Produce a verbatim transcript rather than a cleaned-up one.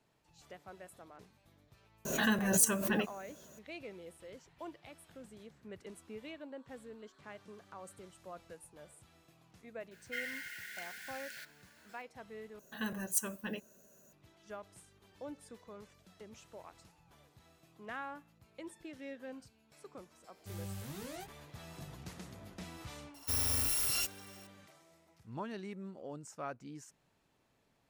Stefan Westermann. Ah, das ist so funny. Euch regelmäßig und exklusiv mit inspirierenden Persönlichkeiten aus dem Sportbusiness. Über die Themen Erfolg, Weiterbildung, ah, that's so funny. Jobs und Zukunft im Sport. Nah, inspirierend, zukunftsoptimistisch. Moin ihr Lieben, und zwar dies